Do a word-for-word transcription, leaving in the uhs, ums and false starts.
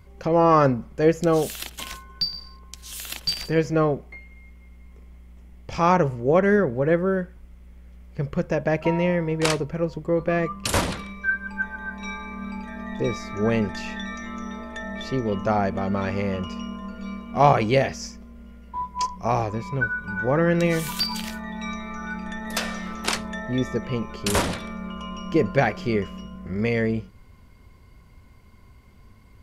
Come on. There's no... There's no... pot of water or whatever. You can put that back in there. Maybe all the petals will grow back. This wench. She will die by my hand. Oh, yes. Oh, there's no water in there. Use the pink key. Get back here, Mary.